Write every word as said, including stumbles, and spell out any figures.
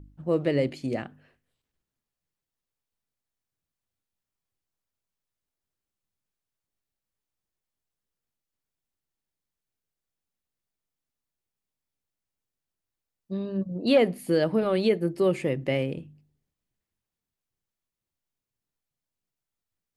会被雷劈呀、嗯，叶子会用叶子做水杯。